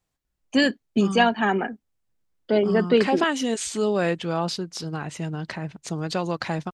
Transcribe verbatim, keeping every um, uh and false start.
就是比较嗯他们，对，一个嗯，对比。开放性思维主要是指哪些呢？开放，什么叫做开放